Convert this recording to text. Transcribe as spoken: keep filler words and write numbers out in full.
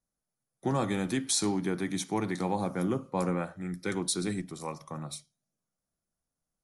Kunagine tippsõudja tegi spordiga vahepeal lõpparve ning tegutses ehitusvaldkonnas.